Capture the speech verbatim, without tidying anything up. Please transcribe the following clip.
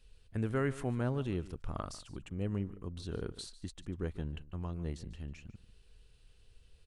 And the very formality of the past which memory observes is to be reckoned among these intentions.